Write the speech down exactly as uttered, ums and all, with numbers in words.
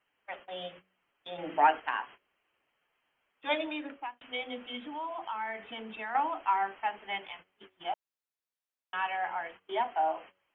currently being broadcast. Joining me this afternoon, as usual, are Jim Jarrell, our President and C E O, Matter, our C F O,